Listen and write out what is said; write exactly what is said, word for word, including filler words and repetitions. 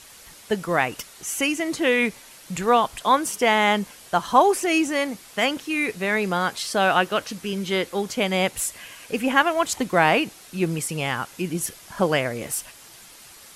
The Great. Season two dropped on Stan. The whole season. Thank you very much. So I got to binge it, all ten eps. If you haven't watched The Great, you're missing out. It is hilarious.